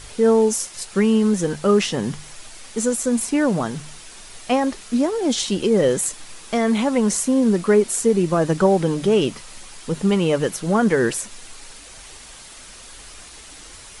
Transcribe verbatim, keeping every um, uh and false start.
hills, streams, and ocean, is a sincere one. And young as she is, and having seen the great city by the Golden Gate, with many of its wonders,